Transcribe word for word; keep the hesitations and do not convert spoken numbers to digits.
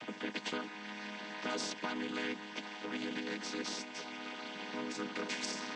The picture does emulate really exist. Those are ghosts.